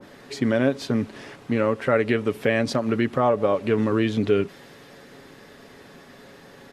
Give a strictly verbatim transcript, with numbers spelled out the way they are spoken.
sixty minutes and, you know, try to give the fans something to be proud about, give them a reason to